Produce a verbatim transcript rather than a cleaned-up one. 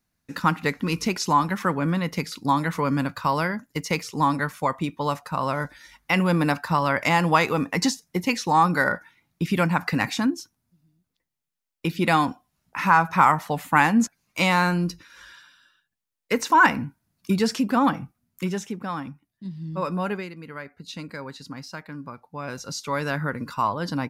contradict me. It takes longer for women. It takes longer for women of color. It takes longer for people of color and women of color and white women. It just, it takes longer if you don't have connections, if you don't have powerful friends, and it's fine. You just keep going. You just keep going. Mm-hmm. But what motivated me to write Pachinko, which is my second book, was a story that I heard in college. And I